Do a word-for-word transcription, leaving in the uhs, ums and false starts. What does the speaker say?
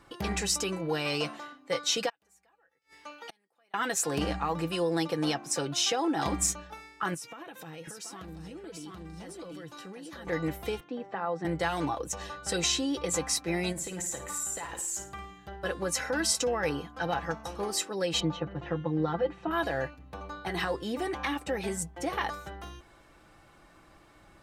interesting way that she got discovered. And quite honestly, I'll give you a link in the episode show notes. On Spotify, her song Unity has over three hundred fifty thousand downloads, so she is experiencing success. But it was her story about her close relationship with her beloved father and how even after his death,